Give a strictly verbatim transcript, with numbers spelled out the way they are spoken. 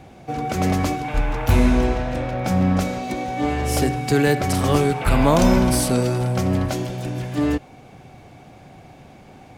Cette lettre commence